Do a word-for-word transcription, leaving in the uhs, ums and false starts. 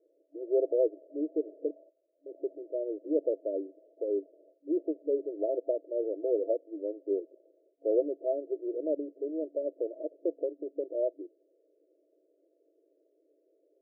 What about recent mixing panels D F S I? So these installations line of optimizer and more that help you run big. So when the times that your M R D premium packs an extra ten percent off you.